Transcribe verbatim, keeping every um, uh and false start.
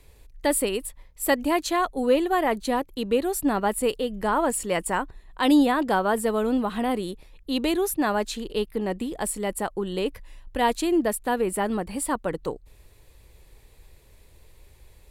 तसेच सध्याच्या उएल्वा राज्यात इबेरोस नावाचे एक गाव असल्याचा आणि या गावाजवळून वाहणारी इबेरुस नावाची एक नदी असल्याचा उल्लेख प्राचीन दस्तावेजांमध्ये सापडतो.